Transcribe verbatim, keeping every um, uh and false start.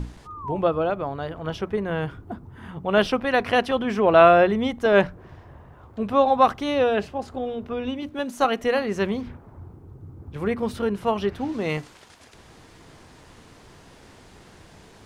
Bon bah voilà, bah on a, on a chopé une... on a chopé la créature du jour là, limite euh, on peut rembarquer, euh, je pense qu'on peut limite même s'arrêter là les amis. Je voulais construire une forge et tout mais...